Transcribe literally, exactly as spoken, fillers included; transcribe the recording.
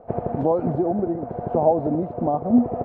sollten Sie unbedingt zu Hause nicht machen.